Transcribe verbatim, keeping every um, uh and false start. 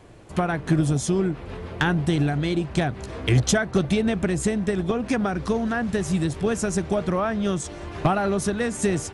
para Cruz Azul ante el América. El Chaco tiene presente el gol que marcó un antes y después hace cuatro años para los celestes